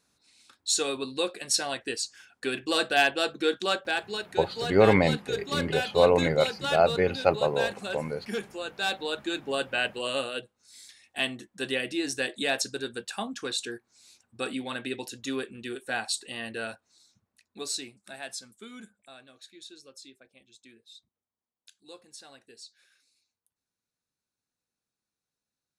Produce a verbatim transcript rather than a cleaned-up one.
So it would look and sound like this. Good blood, bad blood, good blood, bad blood, good blood, Posteriormente ingresó a la Universidad de El Salvador, donde good blood, bad blood, good blood, bad blood. And the, the idea is that, yeah, it's a bit of a tongue twister, but you want to be able to do it and do it fast. And uh, we'll see. I had some food. Uh, no excuses. Let's see if I can't just do this. Look and sound like this.